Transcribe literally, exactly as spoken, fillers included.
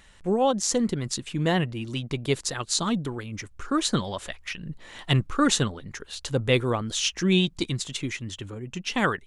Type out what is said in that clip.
Broad sentiments of humanity lead to gifts outside the range of personal affection and personal interest, to the beggar on the street, to institutions devoted to charity.